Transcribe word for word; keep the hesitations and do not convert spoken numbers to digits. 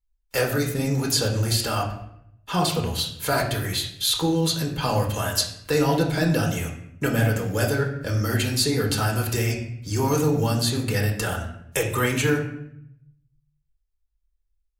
Everything would suddenly stop. Hospitals, factories, schools, and power plants, they all depend on you. No matter the weather, emergency, or time of day, you're the ones who get it done. At Grainger,